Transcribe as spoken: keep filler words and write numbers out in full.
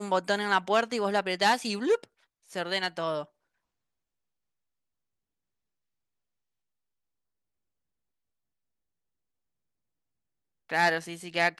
un botón en la puerta y vos lo apretás y ¡blup! Se ordena todo. Claro, sí, sí, queda,